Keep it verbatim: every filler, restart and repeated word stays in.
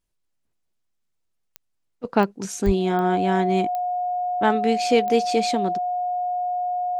Çok haklısın ya. Yani ben büyük şehirde hiç yaşamadım.